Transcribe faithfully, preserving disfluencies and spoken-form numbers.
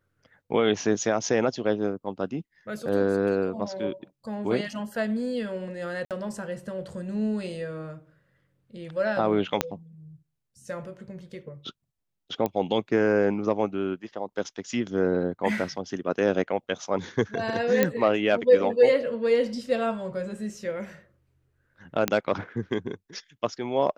Ouais, c'est c'est assez naturel, euh, comme tu as dit. Bah, surtout, surtout Euh, parce que, quand, quand on oui, voyage en famille, on est, on a tendance à rester entre nous et, euh, et voilà, ah donc oui, je euh, comprends. c'est un peu plus compliqué, quoi. Je comprends. Donc, euh, nous avons de différentes perspectives euh, comme personne célibataire et comme personne Bah ouais, c'est- mariée on, avec des voy- on enfants. voyage, on voyage différemment, quoi, ça c'est sûr. Ah, d'accord. Parce que moi,